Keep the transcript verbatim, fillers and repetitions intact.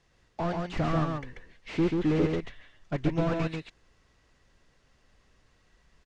Uncharmed, she played a demonic